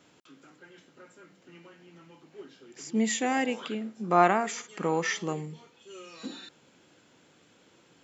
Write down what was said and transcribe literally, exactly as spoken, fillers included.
смешарики бараш в прошлом